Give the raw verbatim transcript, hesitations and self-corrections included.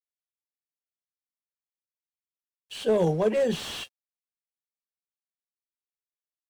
So what is